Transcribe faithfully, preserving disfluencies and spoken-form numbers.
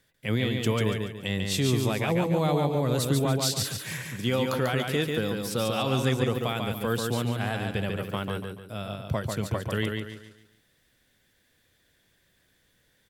And we and enjoyed, enjoyed it. it. And, and she, she was like, like, I want more, I want more. Let's rewatch the old Karate Kid film. So, so I was able to find the first one. I haven't been able to find it, uh, part two and part three.